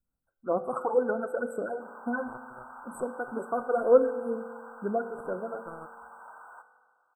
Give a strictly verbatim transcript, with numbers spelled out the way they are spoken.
لو هتأخر قول لي وانا اسألك سؤال ها اسألتك محاضرة قول لي دماغك شغالة